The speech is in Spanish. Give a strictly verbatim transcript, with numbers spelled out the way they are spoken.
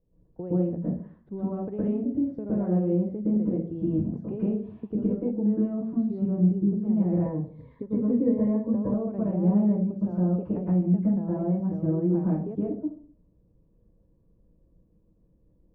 cuesta, tú aprendes, pero a la vez te entretienes, ¿ok? Y creo que cumple dos funciones y eso me agrada. Yo creo que yo te había contado por allá el año pasado que a mí me encantaba demasiado dibujar, ¿cierto?